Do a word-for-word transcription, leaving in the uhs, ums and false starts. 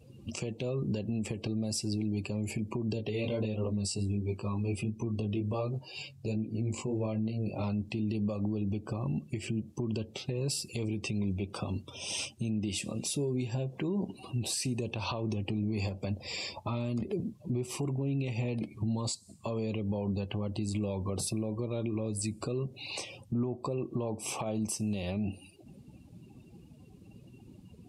fatal, then fatal message will become. If you put that error, error message will become. If you put the debug, then info warning until debug will become. If you put the trace, everything will become in this one. So we have to see that how that will be happen. And before going ahead, you must aware about that what is logger. So logger are logical local log files name.